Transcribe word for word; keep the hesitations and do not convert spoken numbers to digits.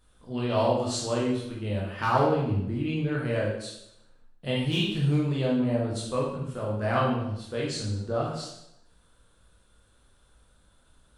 Only all the slaves began howling and beating their heads, and he to whom the young man had spoken fell down on his face in the dust.